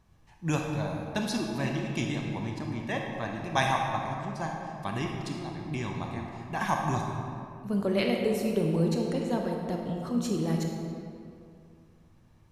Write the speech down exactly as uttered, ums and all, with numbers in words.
được uh, tâm sự về những kỷ niệm của mình trong ngày Tết và những cái bài học mà các em rút ra, và đấy cũng chính là cái điều mà các em đã học được. Vâng, có lẽ là tư duy đổi mới trong cách giao bài tập không chỉ là